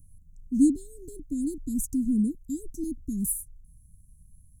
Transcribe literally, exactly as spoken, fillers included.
রিবাউন্ডের পরের পাসটি হল outlet pass.